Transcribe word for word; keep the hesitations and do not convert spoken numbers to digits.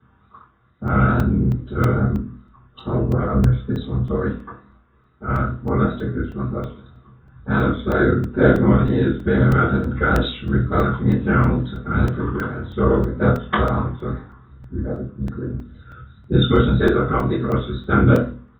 and um, oh well, I missed this one, sorry. Uh, well, let's take this one first. Uh, so the third one is being around in cash, rebalancing it out, and so that's the answer. We got it. This question says a company process standard